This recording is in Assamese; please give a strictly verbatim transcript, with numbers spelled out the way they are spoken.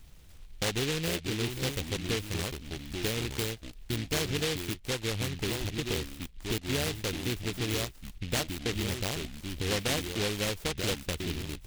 অবিৰনে গুলীচালনা প্ৰচেষ্টাৰ ফলত তেওঁলোকে ইণ্টাৰভিউৰ শিক্ষা গ্ৰহণ কৰি থাকোঁতে তেতিয়াৰ ছয়ত্ৰিছ বছৰীয়া ডাচ অভিনেতা ৰবাৰ্ট ৱল্ডাৰ্ছক লগ পাইছিল।